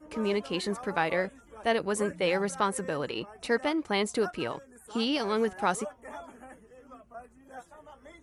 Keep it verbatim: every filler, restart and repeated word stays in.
communications provider that it wasn't their responsibility. Turpin plans to appeal. He, along with prosecutors,